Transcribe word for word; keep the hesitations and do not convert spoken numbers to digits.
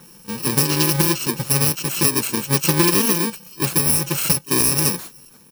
and providing universal financial services which are made of if the largest sector on earth.